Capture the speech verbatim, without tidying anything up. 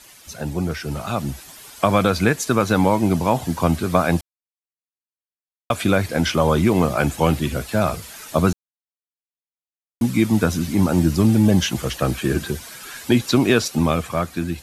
Es ist ein wunderschöner Abend. Aber das Letzte, was er morgen gebrauchen konnte, war ein vielleicht ein schlauer Junge, ein freundlicher Kerl. Aber zugeben, dass es ihm an gesundem Menschenverstand fehlte. Nicht zum ersten Mal fragte sich